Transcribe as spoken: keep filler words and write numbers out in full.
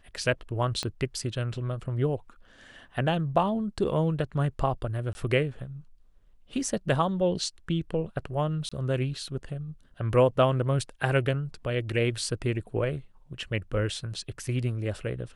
except once a tipsy gentleman from York, and I am bound to own that my papa never forgave him. He set the humblest people at once on their ease with him, and brought down the most arrogant by a grave satiric way, which made persons exceedingly afraid of